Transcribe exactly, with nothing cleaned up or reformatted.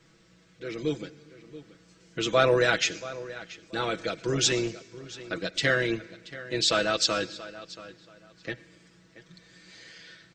There's a movement. There's a vital reaction. Now I've got bruising, I've got tearing, inside, outside. Okay?